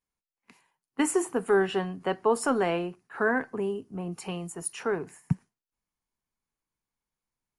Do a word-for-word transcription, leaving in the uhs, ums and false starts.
This is the version that Beausoleil currently maintains as truth.